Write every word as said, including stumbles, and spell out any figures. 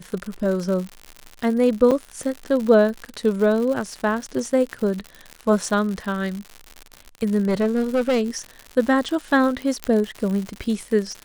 the proposal, and they both set to work to row as fast as they could for some time. In the middle of the race, the Badger found his boat going to pieces,